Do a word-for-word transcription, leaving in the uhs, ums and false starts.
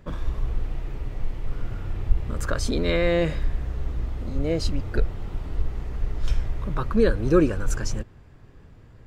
懐かしいね。いいね、シビック。これバックミラーの緑が懐かしいね。